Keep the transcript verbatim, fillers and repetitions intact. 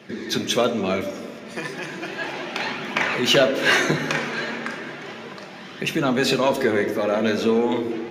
Zum zweiten Mal. Ich, hab, ich bin ein bisschen aufgeregt, weil alle so